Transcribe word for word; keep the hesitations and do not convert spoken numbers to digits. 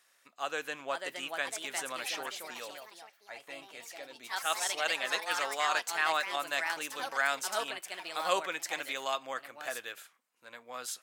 Other than what Other the than defense what the gives them on a short field. I think it's going to be tough sledding. I think there's a lot of talent on that Cleveland Browns team. I'm hoping it's going to be a lot more competitive than it was